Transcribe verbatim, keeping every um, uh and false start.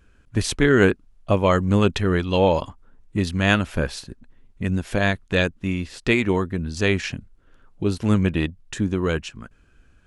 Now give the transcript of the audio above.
The spirit of our military law is manifested in the fact that the state organization was limited to the regiment.